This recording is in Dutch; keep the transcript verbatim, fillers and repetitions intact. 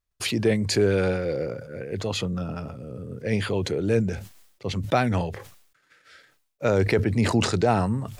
Of je denkt, uh, het was een uh, één grote ellende. Het was een puinhoop. Uh, ik heb het niet goed gedaan.